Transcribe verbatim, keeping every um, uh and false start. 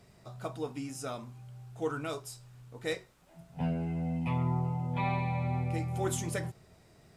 a couple of these um, quarter notes. Okay. Okay, fourth string, second.